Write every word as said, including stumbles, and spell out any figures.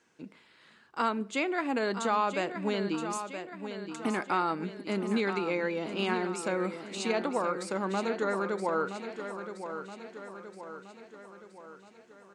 Um, Jandra had a job um, at Wendy's, job at Wendy's in her, um, in near the area, and so she had to work. So her mother drove her to work.